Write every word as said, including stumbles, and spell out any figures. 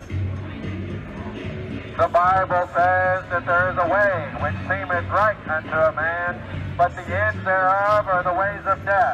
The Bible says that there is a way which seemeth right unto a man, but the ends thereof are the ways of death.